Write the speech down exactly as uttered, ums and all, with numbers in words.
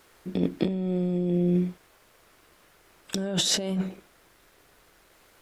Mm, no lo sé.